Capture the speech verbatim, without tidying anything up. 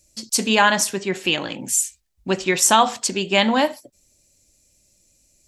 to be honest with your feelings, with yourself to begin with,